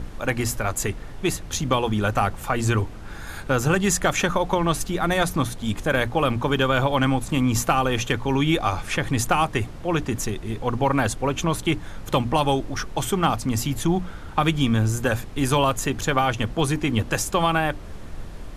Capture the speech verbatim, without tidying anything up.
registraci, viz příbalový leták Pfizeru. Z hlediska všech okolností a nejasností, které kolem covidového onemocnění stále ještě kolují a všechny státy, politici i odborné společnosti v tom plavou už osmnáct měsíců a vidím zde v izolaci převážně pozitivně testované,